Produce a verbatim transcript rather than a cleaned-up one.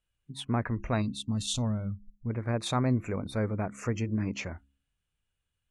It's my complaints, my sorrow, would have had some influence over that frigid nature.